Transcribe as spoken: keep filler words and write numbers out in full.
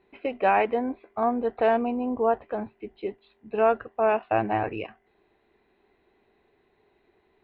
Guidance on determining what constitutes drug paraphernalia.